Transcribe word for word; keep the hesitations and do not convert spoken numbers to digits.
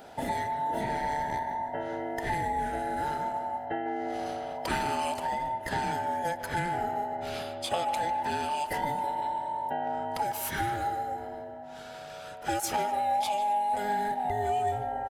曾经的你